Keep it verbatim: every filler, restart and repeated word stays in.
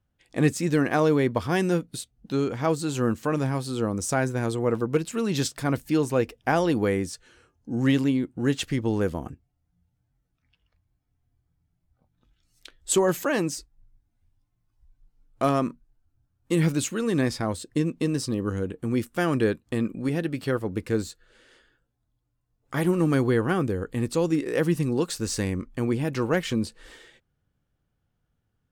And it's either an alleyway behind the the houses or in front of the houses or on the sides of the house or whatever. But it's really just kind of feels like alleyways really rich people live on. So our friends um, you have this really nice house in, in this neighborhood. And we found it. And we had to be careful because I don't know my way around there. And it's all the everything looks the same. And we had directions.